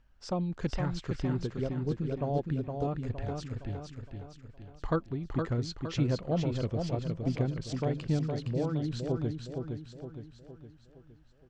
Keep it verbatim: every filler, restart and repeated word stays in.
Some catastrophe that yet wouldn't at all be the catastrophe, partly because she had almost of a sudden begun to strike him as more useful than